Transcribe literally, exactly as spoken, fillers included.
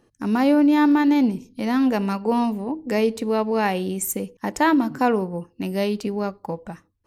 Amayuuni amanene era nga magonvu gayitibwa bwayiise ate amakalubo ne gayitibwa kkopa.